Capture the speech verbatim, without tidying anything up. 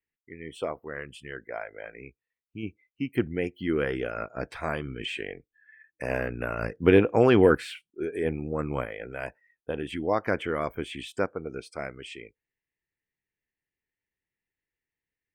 your new software engineer guy, man. He he he could make you a uh, a time machine, and uh, but it only works in one way, and that that is you walk out your office, you step into this time machine.